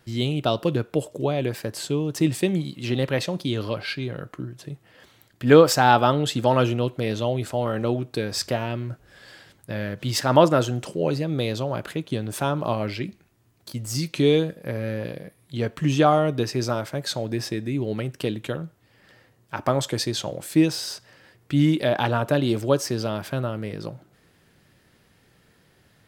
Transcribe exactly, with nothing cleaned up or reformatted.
bien, il parle pas de pourquoi elle a fait ça. T'sais, le film, il, j'ai l'impression qu'il est rushé un peu. T'sais. Puis là, ça avance, ils vont dans une autre maison, ils font un autre euh, scam. Euh, puis ils se ramassent dans une troisième maison après, qu'il y a une femme âgée qui dit que euh, il y a plusieurs de ses enfants qui sont décédés aux mains de quelqu'un. Elle pense que c'est son fils, puis euh, elle entend les voix de ses enfants dans la maison.